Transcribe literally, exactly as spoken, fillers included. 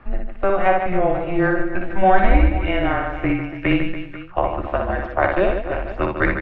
I'm so happy you're all here this morning in our safe space called the Sunrise Project. I'm so grateful